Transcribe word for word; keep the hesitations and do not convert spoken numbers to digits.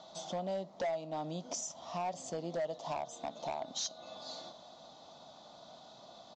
داستان داینامیکس هر سری داره ترسناکتر میشه.